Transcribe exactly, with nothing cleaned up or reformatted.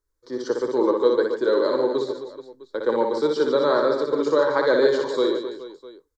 كتير شافته ولايكات بقى كتير قوي، انا ما ببص لكن ما ببصيتش ان انا انزل كل شويه حاجه ليا شخصيه.